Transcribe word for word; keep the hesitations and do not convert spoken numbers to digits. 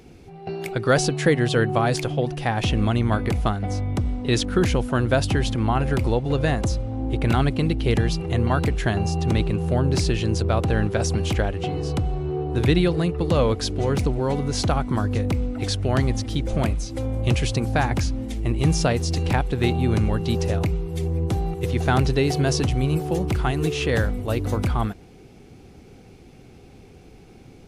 Aggressive traders are advised to hold cash in money market funds. It is crucial for investors to monitor global events, economic indicators, and market trends to make informed decisions about their investment strategies. The video link below explores the world of the stock market, exploring its key points, interesting facts, and insights to captivate you in more detail. If you found today's message meaningful, kindly share, like, or comment.